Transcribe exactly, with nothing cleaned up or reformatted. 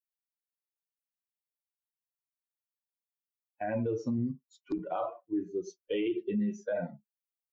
Henderson stood up with the spade in his hand.